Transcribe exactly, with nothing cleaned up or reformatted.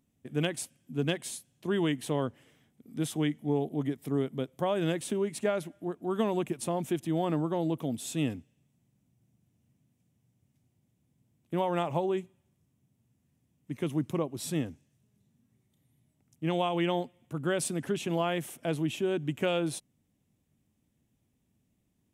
The next the next three weeks are, this week we'll we'll get through it, but probably the next two weeks, guys, we're, we're going to look at Psalm fifty-one and we're going to look on sin. You know why we're not holy? Because we put up with sin. You know why we don't progress in the Christian life as we should? Because